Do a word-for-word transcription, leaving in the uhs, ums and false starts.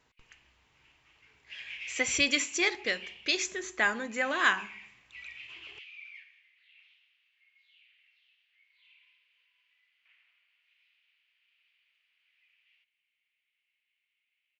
Соседи стерпят, песни станут дела.